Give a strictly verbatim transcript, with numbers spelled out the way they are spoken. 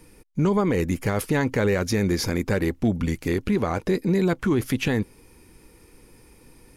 Novamedica affianca le aziende sanitarie pubbliche e private nella più efficiente